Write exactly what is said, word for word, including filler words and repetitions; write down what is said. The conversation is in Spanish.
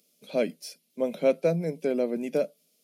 Heights, Manhattan entre la Av.